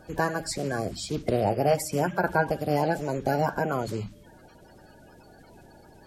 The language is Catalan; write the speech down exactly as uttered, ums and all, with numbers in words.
intentant accionar Xipre a Grècia per tal de crear l'esmentada enosi.